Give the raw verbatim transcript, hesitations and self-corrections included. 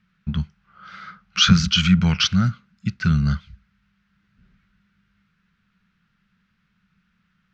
przez drzwi boczne i tylne.